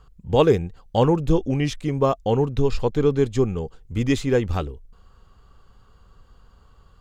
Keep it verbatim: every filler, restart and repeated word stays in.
বলেন, অনূর্ধ্ব উনিশ কিংবা অনূর্ধ্ব সতেরোদের জন্য বিদেশিরাই ভালো